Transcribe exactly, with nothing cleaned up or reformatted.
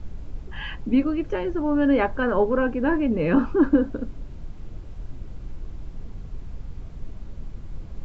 미국 입장에서 보면은 약간 억울하기도 하겠네요.